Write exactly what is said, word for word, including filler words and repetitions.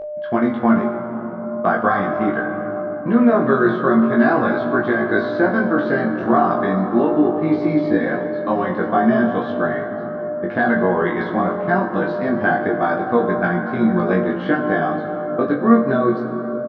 twenty twenty by Brian Peter. New numbers from Canalys project a seven percent drop in global P C sales owing to financial strains. The category is one of countless impacted by the COVID nineteen related shutdowns, but the group notes